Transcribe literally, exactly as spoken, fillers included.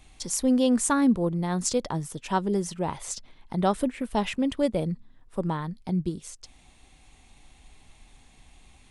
A swinging signboard announced it as the Traveller's Rest and offered refreshment within for man and beast.